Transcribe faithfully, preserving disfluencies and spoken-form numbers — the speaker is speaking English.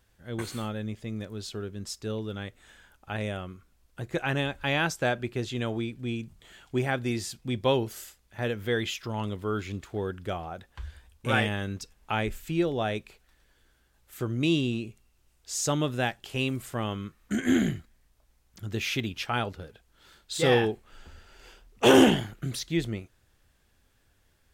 It was not anything that was sort of instilled. And I, I, um, I, and I, I asked that because, you know, we, we, we have these, we both had a very strong aversion toward God. Right. And I feel like for me, some of that came from the shitty childhood. So, yeah. Excuse me.